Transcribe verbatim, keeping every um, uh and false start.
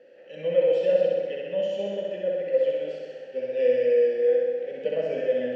en no negociarse, porque no solo tiene aplicaciones de, eh, en temas de